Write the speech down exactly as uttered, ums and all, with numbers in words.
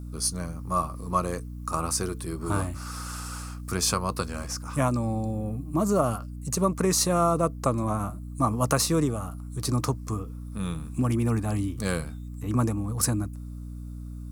ですね、まあ、生まれ変わらせるという部分、はい、プレッシャーもあったんじゃないですか。いや、あのー、まずは一番プレッシャーだったのは、まあ、私よりはうちのトップ、うん、森みのりであり、ええ、今でもお世話になって